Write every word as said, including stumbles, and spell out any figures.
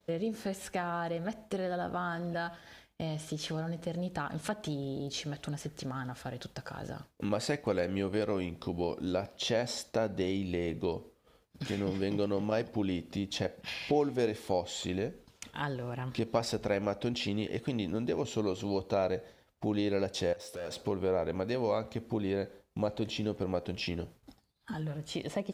rinfrescare, mettere la lavanda, eh sì, ci vuole un'eternità, infatti ci metto una settimana a fare tutta casa. Ma sai qual è il mio vero incubo? La cesta dei Lego, che non vengono mai puliti, c'è polvere fossile allora. che passa tra i mattoncini e quindi non devo solo svuotare, pulire la cesta, spolverare, ma devo anche pulire mattoncino per mattoncino. Allora, ci, sai che